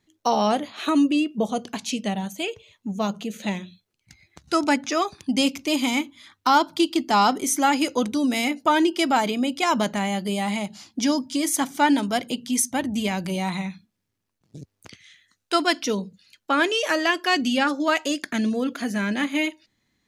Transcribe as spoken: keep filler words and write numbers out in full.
और हम भी बहुत अच्छी तरह से वाकिफ़ हैं। तो बच्चों देखते हैं आपकी किताब इस्लाही उर्दू में पानी के बारे में क्या बताया गया है, जो कि सफ़ा नंबर इक्कीस पर दिया गया है। तो बच्चों पानी अल्लाह का दिया हुआ एक अनमोल ख़जाना है